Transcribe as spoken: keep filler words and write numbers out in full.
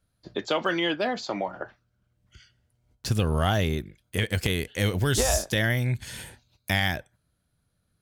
It's over near there somewhere. To the right. Okay, we're yeah. staring at